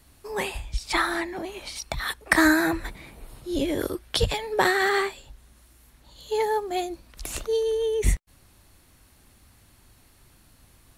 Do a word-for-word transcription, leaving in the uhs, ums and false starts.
Wish on wish dot com. You can buy human teeth.